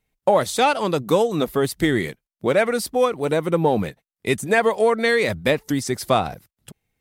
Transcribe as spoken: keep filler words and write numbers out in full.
or a shot on the goal in the first period. Whatever the sport, whatever the moment, it's never ordinary at Bet three sixty-five.